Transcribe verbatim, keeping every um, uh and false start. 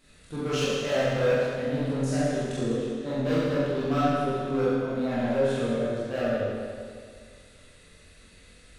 to push effort and new incentive to it, and beg them to be mindful to do it on the anniversary of its burial.